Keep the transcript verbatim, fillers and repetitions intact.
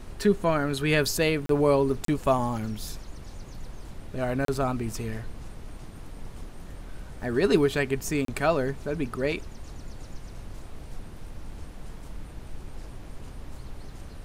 Two farms. We have saved the world of two farms. There are no zombies here. I really wish I could see in color. That'd be great.